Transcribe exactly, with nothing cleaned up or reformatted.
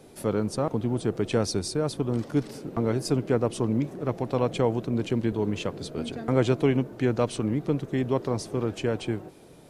Diferența contribuție pe C A S S, astfel încât angajații să nu pierdă absolut nimic raportat la ce au avut în decembrie două mii șaptesprezece. Angajatorii nu pierd absolut nimic pentru că ei doar transferă ceea ce